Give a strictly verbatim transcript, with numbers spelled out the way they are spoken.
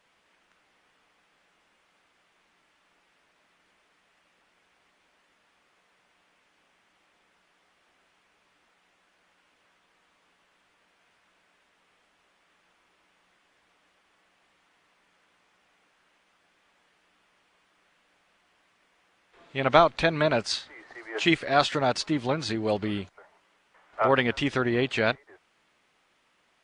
In about ten minutes, Chief Astronaut Steve Lindsay will be boarding a T thirty-eight jet.